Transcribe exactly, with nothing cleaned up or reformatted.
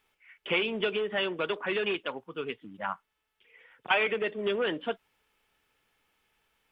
개인적인 사용과도 관련이 있다고 보도했습니다. 바이든 대통령은 첫